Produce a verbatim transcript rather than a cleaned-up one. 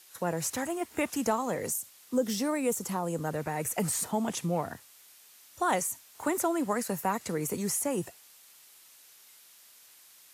sweater starting at fifty dollars, luxurious Italian leather bags, and so much more. Plus, Quince only works with factories that use safe,